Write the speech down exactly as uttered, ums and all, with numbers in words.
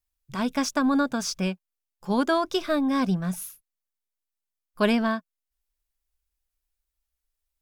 代化したものとして行動規範があります。これは